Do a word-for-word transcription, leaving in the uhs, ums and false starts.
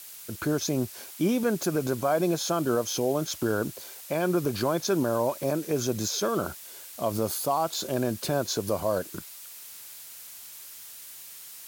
and piercing even to the dividing asunder of soul and spirit, and of the joints and marrow, and is a discerner of the thoughts and intents of the heart.